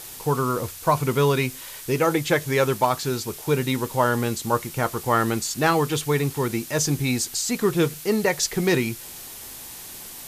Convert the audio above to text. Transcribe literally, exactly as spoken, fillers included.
quarter of profitability. They'd already checked the other boxes, liquidity requirements, market cap requirements. Now we're just waiting for the S and P's secretive index committee